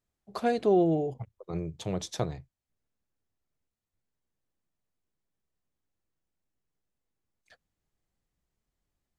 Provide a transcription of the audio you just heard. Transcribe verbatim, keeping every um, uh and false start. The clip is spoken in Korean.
홋카이도 난 정말 추천해.